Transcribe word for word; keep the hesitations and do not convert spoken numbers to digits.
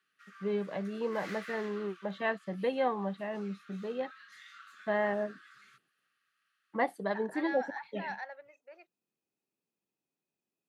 بيبقى ليه م مثلًا مشاعر سلبية ومشاعر مش سلبية، ف بس بقى لأ، بنسيب أنا الوظيفة إحنا أنا بالنسبة لي